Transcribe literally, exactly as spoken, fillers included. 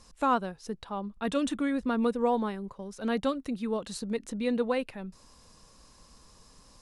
Father, said Tom, I don't agree with my mother or my uncles, and I don't think you ought to submit to be under Wakeham.